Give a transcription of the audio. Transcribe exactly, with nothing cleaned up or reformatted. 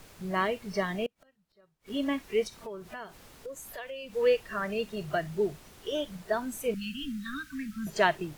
Light जाने पर जब भी मैं फ्रिज खोलता तो सड़े हुए खाने की बदबू एकदम से मेरी नाक में घुस जाती।